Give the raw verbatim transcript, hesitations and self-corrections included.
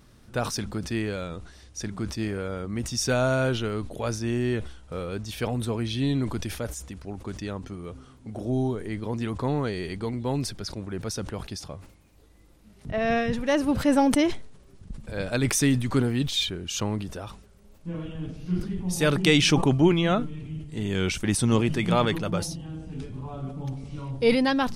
Tard, c'est le côté, euh, c'est le côté euh, métissage, euh, croisé, euh, différentes origines. Le côté fat, c'était pour le côté un peu euh, gros et grandiloquent. Et, et gang band, c'est parce qu'on voulait pas s'appeler orchestra. Euh, je vous laisse vous présenter. Euh, Alexei Dukonovitch, chant, guitare. Sergei Chokobunia, et euh, je fais les sonorités graves avec la basse. Elena Martin.